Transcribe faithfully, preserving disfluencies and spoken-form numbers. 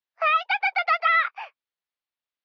あいたたたたた。